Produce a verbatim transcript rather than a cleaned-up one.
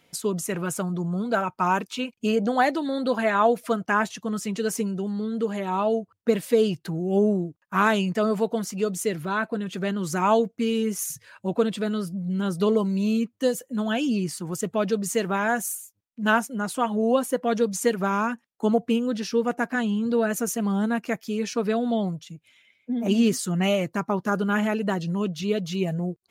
sua observação do mundo, ela parte, e não é do mundo real fantástico no sentido assim, do mundo real perfeito, ou, ah, então eu vou conseguir observar quando eu estiver nos Alpes, ou quando eu estiver nos, nas Dolomitas, não é isso, você pode observar na, na sua rua, você pode observar como o pingo de chuva está caindo essa semana, que aqui choveu um monte. Uhum. É isso, né? Está pautado na realidade, no dia a dia, no